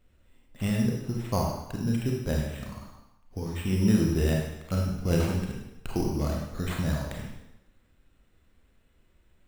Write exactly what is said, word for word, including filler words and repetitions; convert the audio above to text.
and the thought that Mister Benson, or she knew that unpleasant, toad-like personality.